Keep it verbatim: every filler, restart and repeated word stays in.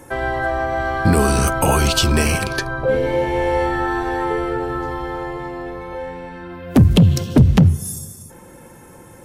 Noget originalt.